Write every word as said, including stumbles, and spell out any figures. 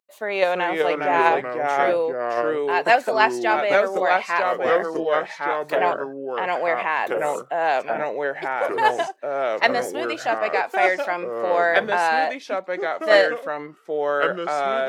for you, and I was like, yeah, true. true. Uh, that was the last job I ever wore a hat for. That was the last job I ever wore. I don't wear hats. I don't, um, I don't wear hats. um, and the smoothie shop I got fired from for. And the smoothie shop I got fired from for.